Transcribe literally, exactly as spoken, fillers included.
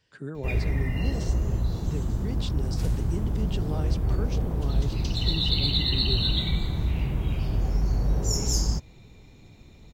Career-wise, and we miss the richness of the individualized, personalized things that we can be doing.